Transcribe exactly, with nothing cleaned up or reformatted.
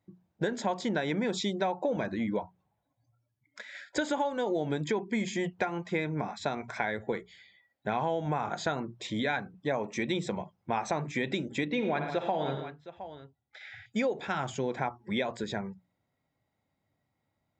人潮进来也没有吸引到购买的欲望。这时候呢，我们就必须当天马上开会，然后马上提案要决定什么，马上决定，决定完之后呢，又怕说他不要这项